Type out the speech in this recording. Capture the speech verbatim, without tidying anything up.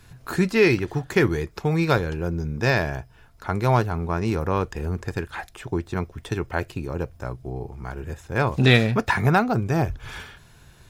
그제 이제 국회 외통위가 열렸는데 강경화 장관이 여러 대응 태세를 갖추고 있지만 구체적으로 밝히기 어렵다고 말을 했어요. 네. 뭐 당연한 건데